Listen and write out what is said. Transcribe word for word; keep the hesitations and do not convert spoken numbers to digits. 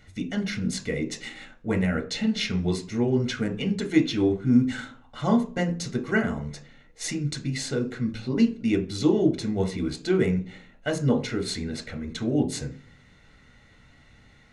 the entrance gate when our attention was drawn to an individual who, half bent to the ground, seemed to be so completely absorbed in what he was doing as not to have seen us coming towards him.